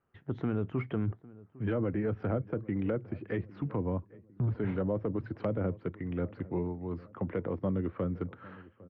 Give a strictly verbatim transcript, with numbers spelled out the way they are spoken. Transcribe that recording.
Würdest du mir dazu stimmen? Ja, weil die erste Halbzeit gegen Leipzig echt super war. Deswegen, da war es ja bloß die zweite Halbzeit gegen Leipzig, wo, wo es komplett auseinandergefallen sind.